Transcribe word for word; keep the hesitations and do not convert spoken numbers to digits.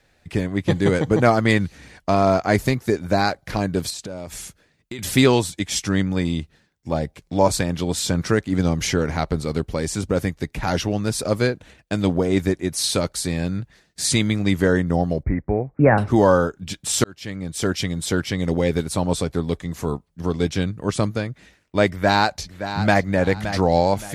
We can we can do it. But no, I mean, uh, I think that that kind of stuff, it feels extremely like Los Angeles centric, even though I'm sure it happens other places. But I think the casualness of it and the way that it sucks in seemingly very normal people yeah. who are j- searching and searching and searching in a way that it's almost like they're looking for religion or something. Like that, that magnetic that, draw magnetic